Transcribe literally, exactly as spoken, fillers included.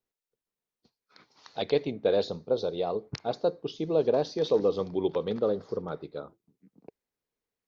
Aquest interès empresarial ha estat possible gràcies al desenvolupament de la informàtica.